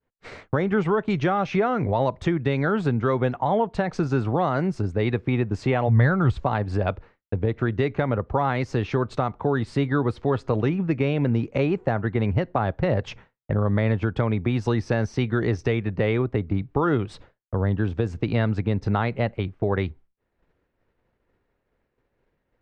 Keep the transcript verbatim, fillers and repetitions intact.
Rangers rookie Josh Young walloped two dingers and drove in all of Texas's runs as they defeated the Seattle Mariners five zip. The victory did come at a price as shortstop Corey Seager was forced to leave the game in the eighth after getting hit by a pitch. Interim manager Tony Beasley says Seager is day-to-day with a deep bruise. The Rangers visit the M's again tonight at eight forty.